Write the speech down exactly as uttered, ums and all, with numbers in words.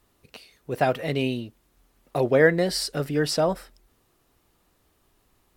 without any awareness of yourself?